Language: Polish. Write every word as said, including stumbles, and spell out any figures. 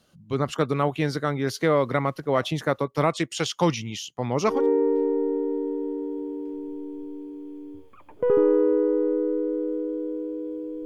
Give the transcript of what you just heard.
bo na przykład do nauki języka angielskiego gramatyka łacińska to, to raczej przeszkodzi niż pomoże? Choć...